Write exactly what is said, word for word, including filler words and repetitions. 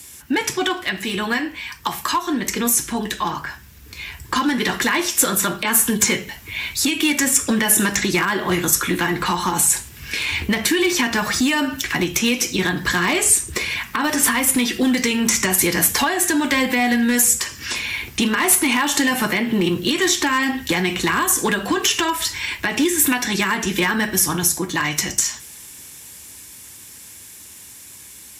Mit Produktempfehlungen auf kochen mit genuss punkt org. Kommen wir doch gleich zu unserem ersten Tipp. Hier geht es um das Material eures Glühweinkochers. Natürlich hat auch hier Qualität ihren Preis, aber das heißt nicht unbedingt, dass ihr das teuerste Modell wählen müsst. Die meisten Hersteller verwenden neben Edelstahl gerne Glas oder Kunststoff, weil dieses Material die Wärme besonders gut leitet.